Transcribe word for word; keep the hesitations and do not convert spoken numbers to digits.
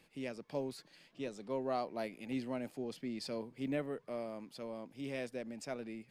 He has a post, he has a go route, like, and he's running full speed. So he never, um, so um, he has that mentality